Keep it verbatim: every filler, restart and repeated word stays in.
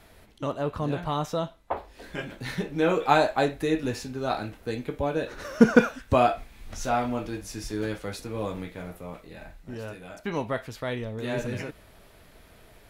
Not El Conde yeah. Pasa? No, I, I did listen to that and think about it, but Sam wanted Cecilia first of all, and we kind of thought, yeah, let's yeah. do that. It's a bit more Breakfast Radio, really, yeah, isn't it?